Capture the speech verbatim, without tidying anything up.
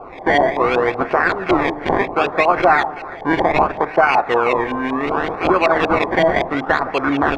passando qualcosa un po' spossato, io vorrei vedere te in campo di